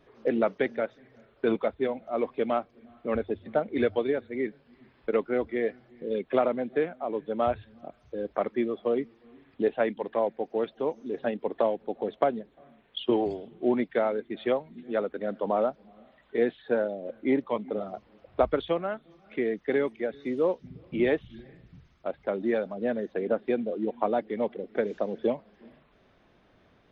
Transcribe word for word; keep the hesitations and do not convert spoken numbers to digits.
en las becas de educación a los que más lo necesitan, y le podría seguir, pero creo que eh, claramente a los demás eh, partidos hoy les ha importado poco esto, les ha importado poco España. Su única decisión, ya la tenían tomada, es uh, ir contra la persona que creo que ha sido y es, hasta el día de mañana, y seguirá siendo, y ojalá que no prospere esta moción,